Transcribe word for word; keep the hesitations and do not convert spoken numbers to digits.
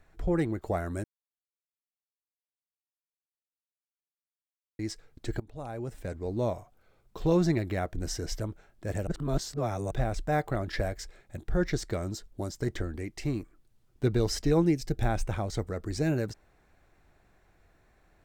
porting requirements to comply with federal law, closing a gap in the system that had must pass background checks and purchase guns once they turned eighteen. The bill still needs to pass the House of Representatives